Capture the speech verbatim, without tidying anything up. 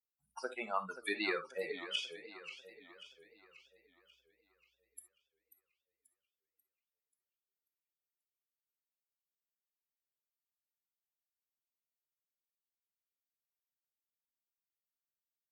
Clicking on the video page.